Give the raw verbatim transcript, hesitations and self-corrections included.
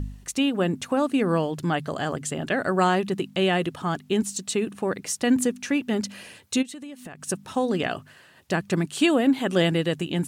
when twelve-year-old Michael Alexander arrived at the A I DuPont Institute for extensive treatment due to the effects of polio. Doctor McEwen had landed at the institute